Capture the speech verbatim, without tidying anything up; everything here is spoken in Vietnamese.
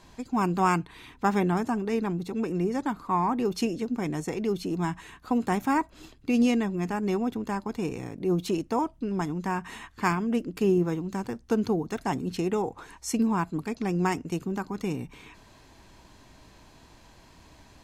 cách hoàn toàn. Và phải nói rằng đây là một trong bệnh lý rất là khó điều trị, chứ không phải là dễ điều trị mà không tái phát. Tuy nhiên là người ta nếu mà chúng ta có thể điều trị tốt, mà chúng ta khám định kỳ và chúng ta tuân thủ tất cả những chế độ sinh hoạt một cách lành mạnh, thì chúng ta có thể